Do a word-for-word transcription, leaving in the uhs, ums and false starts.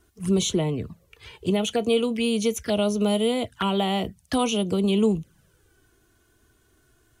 w myśleniu. I na przykład nie lubi dziecka Rosemary, ale to, że go nie lubi,